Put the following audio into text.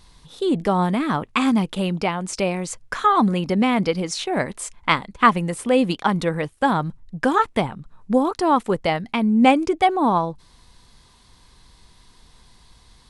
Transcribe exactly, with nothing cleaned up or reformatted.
He'd gone out. Anna came downstairs, calmly demanded his shirts, and, having the slavey under her thumb, got them, walked off with them, and mended them all.